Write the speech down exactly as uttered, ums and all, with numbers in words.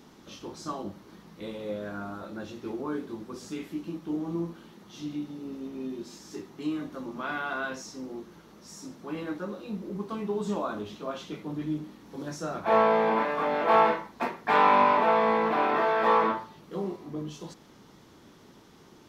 distorção é, na G T oito, você fica em torno de setenta no máximo, cinquenta, o botão em doze horas, que eu acho que é quando ele começa a... É uma distorção.